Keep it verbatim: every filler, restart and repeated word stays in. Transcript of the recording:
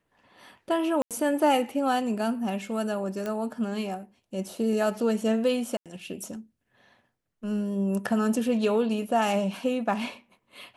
但是我现在听完你刚才说的，我觉得我可能也也去要做一些危险的事情。嗯，可能就是游离在黑白